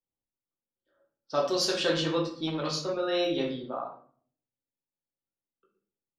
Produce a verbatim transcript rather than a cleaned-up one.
Za to se však život tím roztomilý jevívá.